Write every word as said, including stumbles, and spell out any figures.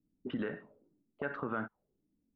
épilay quatre-vingts